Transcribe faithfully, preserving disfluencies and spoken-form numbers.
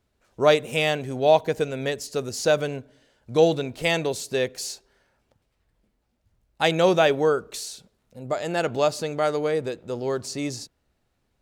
right hand who walketh in the midst of the seven golden candlesticks, I know thy works. And isn't that a blessing, by the way, that the Lord sees